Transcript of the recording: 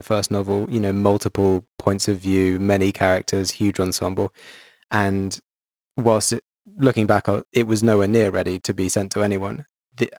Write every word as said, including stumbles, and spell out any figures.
first novel, you know, multiple points of view, many characters, huge ensemble. And whilst it, looking back, it was nowhere near ready to be sent to anyone. The,